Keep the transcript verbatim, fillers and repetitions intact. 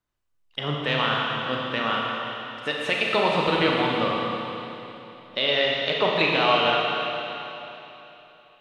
Es un tema, es un tema. Sé, sé que es como su propio mundo. Eh, es complicado hablar.